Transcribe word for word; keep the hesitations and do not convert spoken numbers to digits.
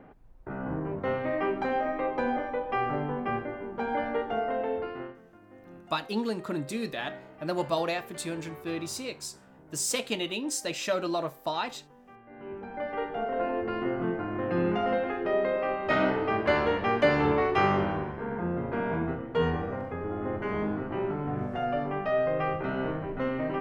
But England couldn't do that, and they were bowled out for two hundred thirty-six. The second innings, they showed a lot of fight.